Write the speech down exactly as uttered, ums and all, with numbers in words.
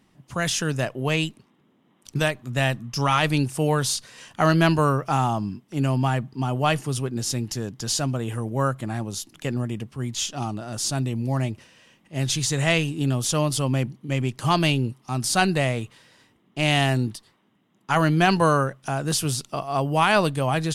pressure, that weight, that that driving force. I remember, um, you know, my, my wife was witnessing to, to somebody, her work, and I was getting ready to preach on a Sunday morning, and she said, hey, you know, so-and-so may, may be coming on Sunday, and I remember uh, this was a, a while ago. I just